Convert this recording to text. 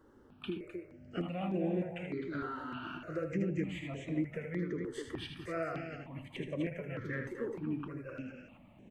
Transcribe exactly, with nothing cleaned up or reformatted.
che andranno anche a, ad aggiungersi all'intervento che si fa certamente agli atleti o comunque da